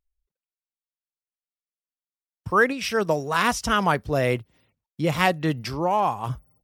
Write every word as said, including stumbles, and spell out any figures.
Pretty sure the last time I played, you had to draw